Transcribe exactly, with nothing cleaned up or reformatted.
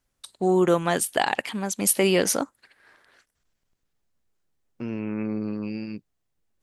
oscuro, más dark, más misterioso. Mm,